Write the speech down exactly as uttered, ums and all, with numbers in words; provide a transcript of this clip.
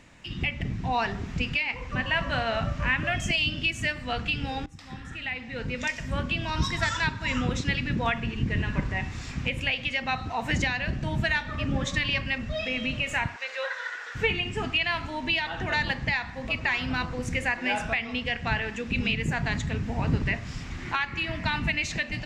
At all, ठीक है। मतलब आई एम नॉट सेइंग कि सिर्फ वर्किंग मॉम्स मॉम्स की लाइफ भी होती है, बट वर्किंग मॉम्स के साथ ना आपको इमोशनली भी बहुत डील करना पड़ता है। इट्स लाइक कि जब आप ऑफिस जा रहे हो तो फिर आप इमोशनली अपने बेबी के साथ में जो फीलिंग्स होती है ना, वो भी आप थोड़ा लगता है आपको कि टाइम आप उसके साथ में स्पेंड नहीं कर पा रहे हो, जो कि मेरे साथ आजकल बहुत होता है। आती हूँ, काम फिनिश करती हूँ